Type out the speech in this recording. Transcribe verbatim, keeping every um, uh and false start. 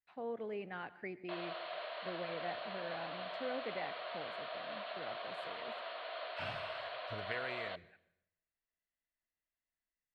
totally not creepy the way that her um, Taroga deck pulls have been throughout this series. To the very end.